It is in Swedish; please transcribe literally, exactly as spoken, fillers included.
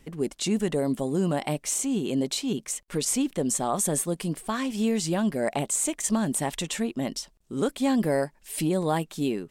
with Juvederm Voluma X C in the cheeks perceived themselves as looking five years younger at six months after treatment. Look younger, feel like you.